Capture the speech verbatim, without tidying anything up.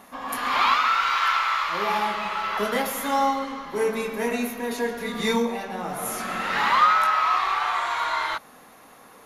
Alright, the next song will be very special to you and us.